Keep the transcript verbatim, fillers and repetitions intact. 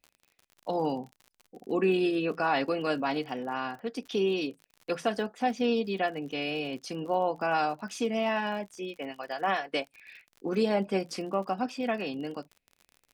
어. 우리가 알고 있는 거는 많이 달라. 솔직히 역사적 사실이라는 게 증거가 확실해야지 되는 거잖아. 근데 우리한테 증거가 확실하게 있는 것